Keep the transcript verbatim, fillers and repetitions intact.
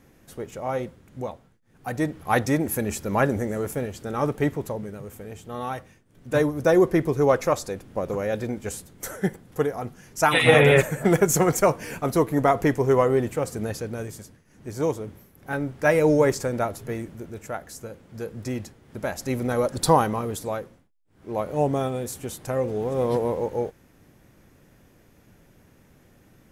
which I, well, I didn't, I didn't finish them. I didn't think they were finished. Then other people told me they were finished, and I, they, they were people who I trusted, by the way. I didn't just put it on SoundCloud yeah, yeah, yeah. and let someone tell. I'm talking about people who I really trusted, and they said, no, this is, this is awesome. And they always turned out to be the, the tracks that, that did the best, even though at the time I was like, like, oh man, it's just terrible. Or, or, or,